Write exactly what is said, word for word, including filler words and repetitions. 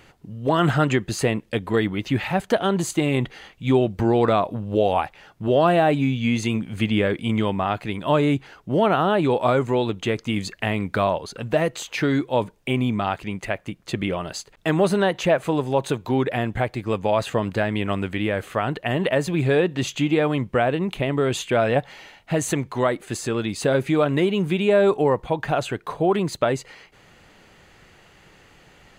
one hundred percent agree with. You have to understand your broader why. Why are you using video in your marketing? that is, what are your overall objectives and goals? That's true of any marketing tactic, to be honest. And wasn't that chat full of lots of good and practical advice from Damien on the video front? And as we heard, the studio in Braddon, Canberra, Australia, has some great facilities. So if you are needing video or a podcast recording space,